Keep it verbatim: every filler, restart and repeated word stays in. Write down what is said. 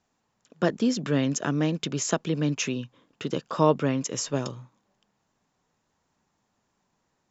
But these brands are meant to be supplementary to their core brands as well.